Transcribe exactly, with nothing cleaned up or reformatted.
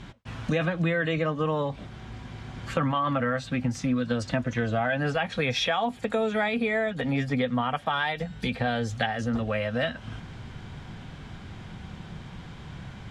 we haven't, we already get a little thermometer so we can see what those temperatures are. And there's actually a shelf that goes right here that needs to get modified because that is in the way of it.